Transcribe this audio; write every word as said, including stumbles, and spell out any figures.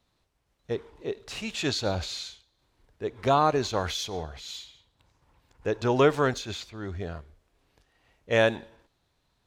It, it teaches us that God is our source, that deliverance is through him. And